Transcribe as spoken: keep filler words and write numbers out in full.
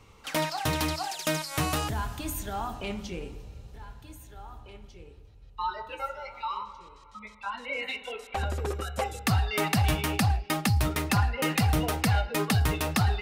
Rakis Raw M J. Rakis Raw M J. काले रे तो क्या हुआ दिल वाले नहीं, काले रे तो क्या हुआ दिल वाले।